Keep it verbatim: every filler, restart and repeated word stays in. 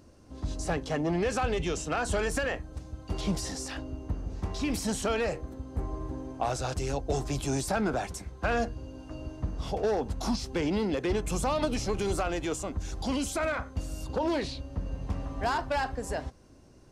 Sen kendini ne zannediyorsun ha? Söylesene. Kimsin sen? Kimsin söyle. Azade'ye o videoyu sen mi verdin? He? O kuş beyninle beni tuzağa mı düşürdüğünü zannediyorsun? Konuşsana. Konuş. Rahat bırak kızı.